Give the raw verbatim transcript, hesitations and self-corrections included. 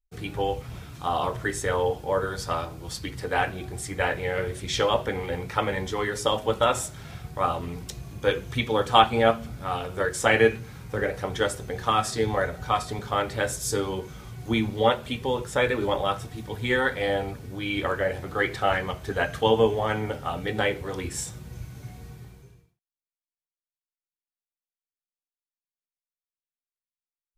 People, uh, our pre-sale orders uh, will speak to that, and you can see that, you know, if you show up and, and come and enjoy yourself with us. Um, but people are talking up, uh, they're excited, they're going to come dressed up in costume, we're going to have a costume contest, so we want people excited, we want lots of people here, and we are going to have a great time up to that twelve oh one uh, midnight release.